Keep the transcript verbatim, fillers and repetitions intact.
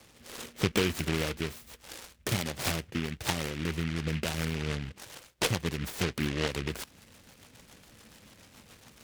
So basically I just kind of had the entire living room and dining room covered in soapy water with